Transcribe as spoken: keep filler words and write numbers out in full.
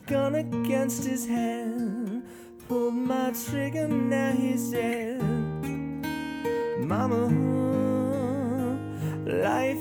gun against his hand, pulled my trigger, now he's dead. Mama, life